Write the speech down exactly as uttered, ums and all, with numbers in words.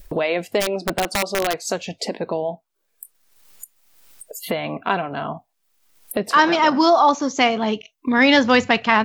way of things, but that's also like such a typical thing. I don't know. It's I mean, I will also say, like, Marina's voiced by